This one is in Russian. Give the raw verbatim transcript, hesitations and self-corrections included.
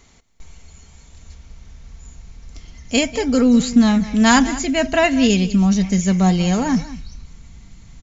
Это грустно, надо тебя проверить, может, ты заболела?